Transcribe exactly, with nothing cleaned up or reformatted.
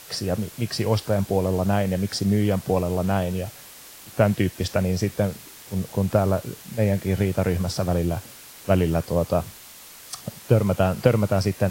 ja miksi ostajan puolella näin ja miksi myyjän puolella näin ja tämän tyyppistä, niin sitten kun, kun täällä meidänkin riitaryhmässä välillä, välillä tuota, törmätään, törmätään sitten